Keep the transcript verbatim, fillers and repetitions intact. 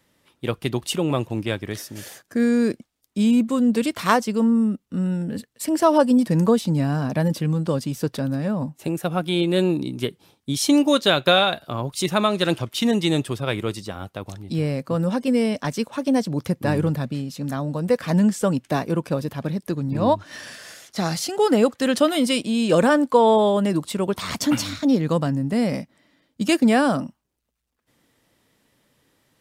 이렇게 녹취록만 공개하기로 했습니다. 그 이분들이 다 지금 음, 생사 확인이 된 것이냐라는 질문도 어제 있었잖아요. 생사 확인은 이제 이 신고자가 혹시 사망자랑 겹치는지는 조사가 이루어지지 않았다고 합니다. 예, 그건 확인해 아직 확인하지 못했다. 음. 이런 답이 지금 나온 건데 가능성 있다. 이렇게 어제 답을 했더군요. 음. 자, 신고 내역들을 저는 이제 이 열한 건의 녹취록을 다 천천히 읽어봤는데 이게 그냥